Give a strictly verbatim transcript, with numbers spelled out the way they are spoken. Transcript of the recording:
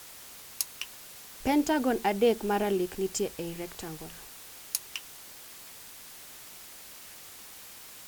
Pentagon adek maralik nitie ei rectangle.